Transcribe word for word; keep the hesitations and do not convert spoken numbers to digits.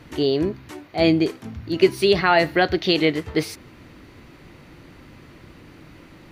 game, and you can see how I've replicated this